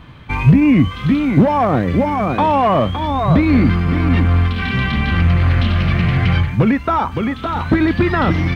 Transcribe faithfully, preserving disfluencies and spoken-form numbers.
D D Y Y R D Balita Balita Pilipinas.